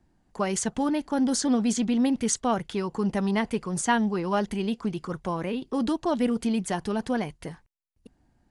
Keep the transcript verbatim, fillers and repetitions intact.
Acqua e sapone quando sono visibilmente sporche o contaminate con sangue o altri liquidi corporei o dopo aver utilizzato la toilette.